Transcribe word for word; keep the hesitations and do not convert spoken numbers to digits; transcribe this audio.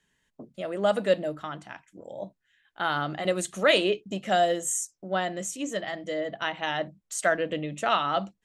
you know, we love a good no contact rule. Um, and it was great because when the season ended, I had started a new job